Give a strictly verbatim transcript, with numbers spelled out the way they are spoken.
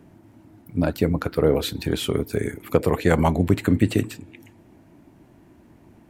на темы, которые вас интересуют и в которых я могу быть компетентен.